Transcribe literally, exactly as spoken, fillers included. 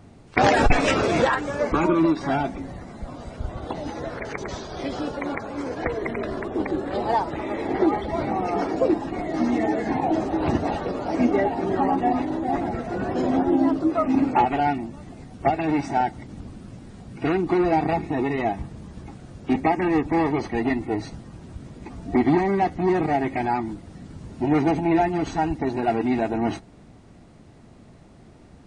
Padre não sabe. Abraham, padre de Isaac, tronco de la raza hebrea y padre de todos los creyentes, vivió en la tierra de Canaán unos dos mil años antes de la venida de nuestro